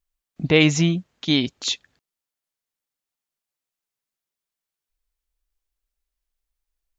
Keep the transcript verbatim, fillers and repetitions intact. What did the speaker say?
Daisy Keech.